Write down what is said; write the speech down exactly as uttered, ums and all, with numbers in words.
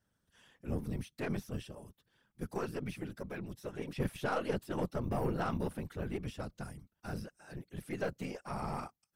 אלא עובדים שתים עשרה שעות, וכל זה בשביל לקבל מוצרים שאפשר לייצר אותם בעולם באופן כללי בשעתיים. אז לפי דעתי,